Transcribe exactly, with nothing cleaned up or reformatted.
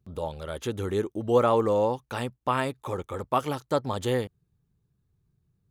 दोंगराचे धडेर उबो रावलों काय पांय कडकडपाक लागतात म्हाजे.